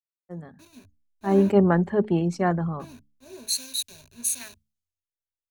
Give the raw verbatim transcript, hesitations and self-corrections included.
真的，那应该蛮特别一下的哈。嗯嗯，搜索一下。